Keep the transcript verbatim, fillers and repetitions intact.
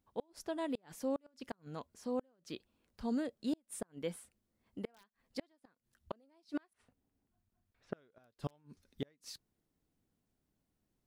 オーストラリア総領事館の総領事トム・イエツさんです。ではジョジョさんお願いします。So, uh, Tom Yates